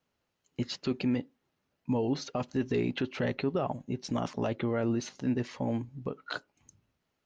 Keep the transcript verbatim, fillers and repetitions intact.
It took me most of the day to track you down. It's not like you are listed in the phone book.